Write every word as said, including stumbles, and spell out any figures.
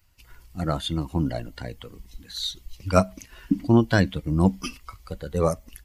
表すのが本来のタイトルですが、このタイトルの書き方では